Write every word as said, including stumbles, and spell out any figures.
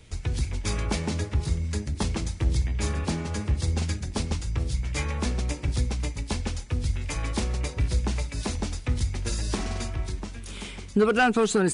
Dobar dan, poštovani